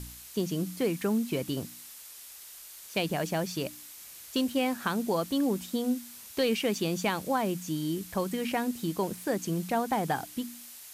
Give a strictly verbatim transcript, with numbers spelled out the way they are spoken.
进行最终决定。下一条消息，今天韩国兵务厅对涉嫌向外籍投资商提供色情招待的